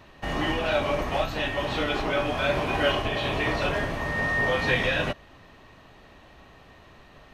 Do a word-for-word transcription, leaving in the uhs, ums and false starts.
We will have a bus and boat service available back from the Transportation Data Center. Once again.